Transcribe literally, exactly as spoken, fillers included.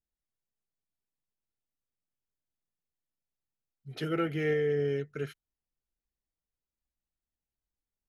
Yo creo que pref-